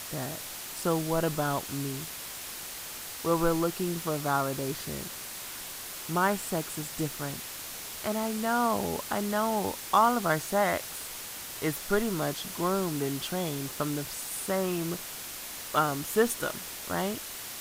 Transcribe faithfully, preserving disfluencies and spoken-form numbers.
that. So what about me? Where we're looking for validation. My sex is different. And I know, I know all of our sex is pretty much groomed and trained from the same um, system, right?